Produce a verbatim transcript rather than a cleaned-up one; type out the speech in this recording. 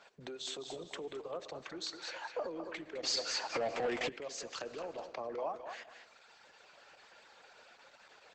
de second tour de draft en plus aux Clippers. Alors pour les Clippers, c'est très bien, on en reparlera.